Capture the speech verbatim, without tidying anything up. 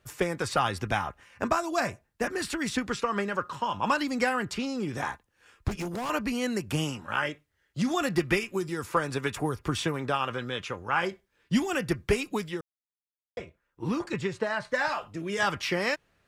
fantasized about. And by the way, that mystery superstar may never come. I'm not even guaranteeing you that. But you want to be in the game, right? You want to debate with your friends if it's worth pursuing Donovan Mitchell, right? You want to debate with your... Hey, Luka just asked out. Do we have a chance?